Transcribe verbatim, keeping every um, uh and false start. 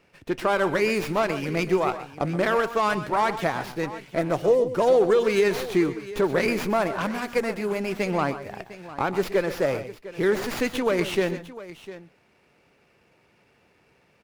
to try to raise money. You may do a, a marathon broadcast, and, and the whole goal really is to, to raise money. I'm not going to do anything like that. I'm just going to say, here's the situation.